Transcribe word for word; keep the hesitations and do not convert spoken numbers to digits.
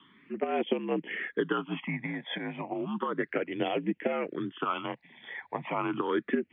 war, sondern äh, dass sich die Diözese Rom war, der Kardinalvikar und seine, und seine Leute